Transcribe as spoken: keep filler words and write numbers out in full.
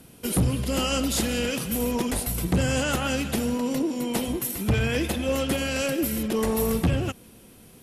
سلطان شيخ موس داعيته ليلو ليلو